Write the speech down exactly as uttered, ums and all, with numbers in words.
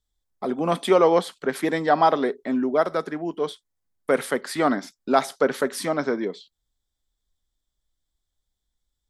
Algunos teólogos prefieren llamarle, en lugar de atributos, perfecciones, las perfecciones de Dios.